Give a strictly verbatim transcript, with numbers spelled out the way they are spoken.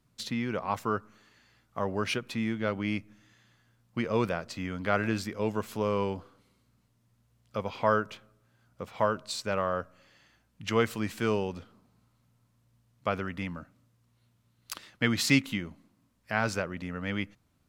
to you, to offer our worship to you. God, we we owe that to you. And God, it is the overflow of a heart, of hearts that are joyfully filled by the Redeemer. May we seek you as that Redeemer. May we